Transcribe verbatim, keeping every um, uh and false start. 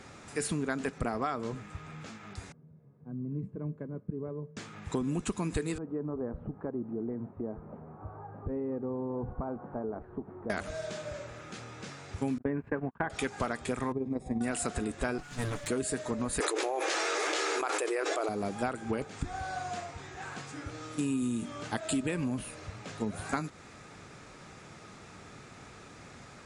es un gran depravado. Administra un canal privado con mucho contenido lleno de azúcar y violencia, pero falta el azúcar. Convence a un hacker para que robe una señal satelital en lo que hoy se conoce como material para la dark web. Y aquí vemos constante